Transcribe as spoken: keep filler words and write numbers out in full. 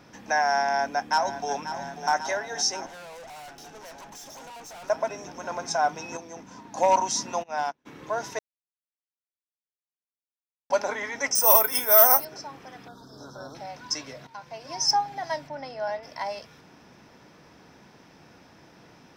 na, na album, uh, Carrier Sing naparinig mo naman sa amin yung yung chorus nung uh, Perfect. Pa naririnig, sorry ha. Yung song po na po, Perfect. Sige. Okay, yung song naman po na yun ay